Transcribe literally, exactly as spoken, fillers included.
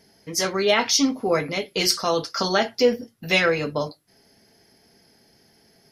A reaction coordinate is called collective variable.